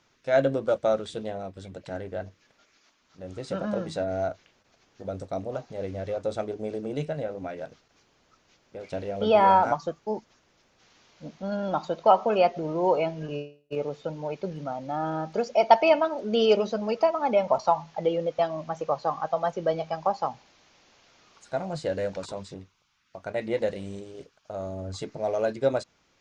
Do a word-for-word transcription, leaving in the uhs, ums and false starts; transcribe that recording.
kayak ada beberapa rusun yang aku sempat cari kan, dan itu siapa tahu Mm-mm. bisa membantu kamu lah nyari-nyari atau sambil milih-milih kan ya lumayan, biar cari yang lebih Iya, enak. maksudku, mm, maksudku aku lihat dulu yang di rusunmu itu gimana. Terus, eh tapi emang di rusunmu itu emang ada yang kosong, ada unit yang masih kosong atau masih banyak yang kosong? Sekarang masih ada yang kosong sih, makanya dia dari eh, si pengelola juga masih